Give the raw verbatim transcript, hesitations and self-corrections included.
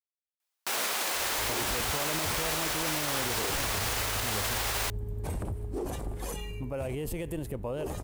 Porque a lo mejor no tiene... No lo sé. Pero aquí sí que tienes que poder.